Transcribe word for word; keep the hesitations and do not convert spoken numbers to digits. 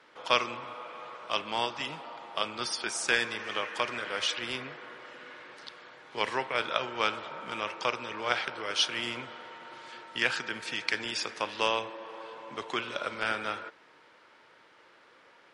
القرن الماضي النصف الثاني من القرن العشرين والربع الأول من القرن الواحد وعشرين يخدم في كنيسة الله بكل أمانة